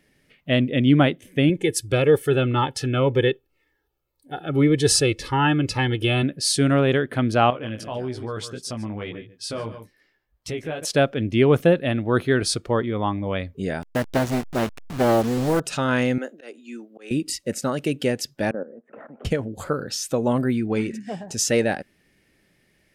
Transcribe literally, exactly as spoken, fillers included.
And and you might think it's better for them not to know, but it uh, we would just say time and time again, sooner or later it comes out, and it's always worse that someone waited. So take that step and deal with it, and we're here to support you along the way. Yeah. That doesn't, like, the more time that you wait, it's not like it gets better. It's going to get worse the longer you wait to say that.